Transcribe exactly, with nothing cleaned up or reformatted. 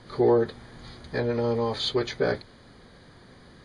cord and an on-off switch back